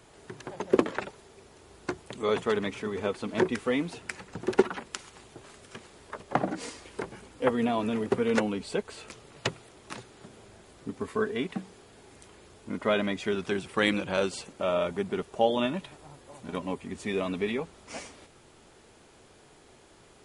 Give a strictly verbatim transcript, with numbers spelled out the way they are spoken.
We always try to make sure we have some empty frames. Every now and then we put in only six. We prefer eight. We try to make sure that there's a frame that has a good bit of pollen in it. I don't know if you can see that on the video.